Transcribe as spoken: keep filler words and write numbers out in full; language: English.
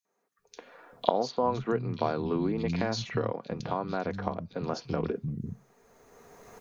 All songs written by Louis Nicastro and Tom Maddicott unless noted.